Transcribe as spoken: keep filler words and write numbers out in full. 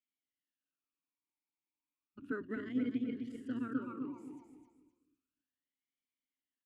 a variety of sorrows,